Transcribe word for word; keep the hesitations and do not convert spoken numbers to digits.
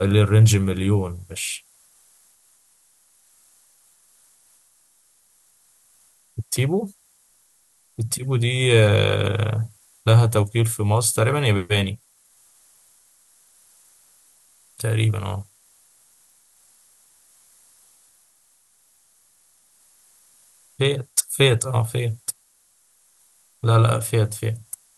قال لي الرينج مليون مش التيبو. التيبو دي آه، لها توكيل في مصر تقريبا ياباني. تقريبا اه. فيت فيت اه فيت. لا لا فيت فيت.